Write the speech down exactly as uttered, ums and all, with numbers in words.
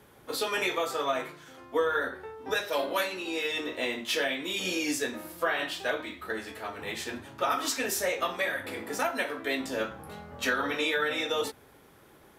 So many of us are like, we're Lithuanian and Chinese and French. That would be a crazy combination. But I'm just gonna say American, because I've never been to Germany or any of those.